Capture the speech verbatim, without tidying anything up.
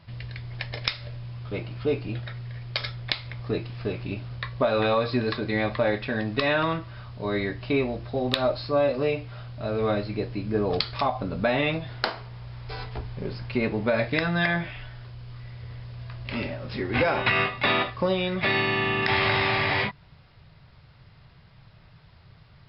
Clicky, clicky. Clicky, clicky. By the way, always do this with your amplifier turned down or your cable pulled out slightly. Otherwise you get the good old pop and the bang. There's the cable back in there. And here we go. Clean.